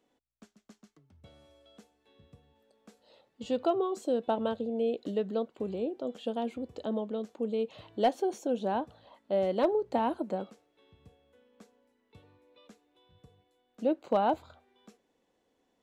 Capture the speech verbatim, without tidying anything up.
Je commence par mariner le blanc de poulet, donc je rajoute à mon blanc de poulet la sauce soja, euh, la moutarde, le poivre,